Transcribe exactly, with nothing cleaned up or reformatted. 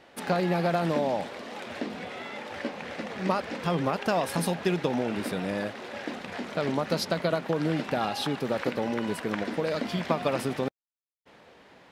使いながらのま多分または誘ってると思うんですよね。多分また下からこう抜いたシュートだったと思うんですけども、これはキーパーからするとね